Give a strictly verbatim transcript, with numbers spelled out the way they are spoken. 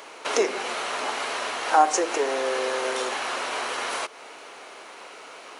电，它这个